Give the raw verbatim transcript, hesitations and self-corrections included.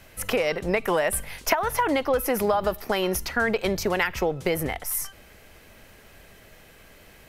Kid, Nicholas. Tell us how Nicholas's love of planes turned into an actual business.